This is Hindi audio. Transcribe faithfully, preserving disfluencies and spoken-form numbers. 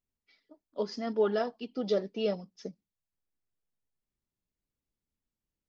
उसने बोला कि तू जलती है मुझसे।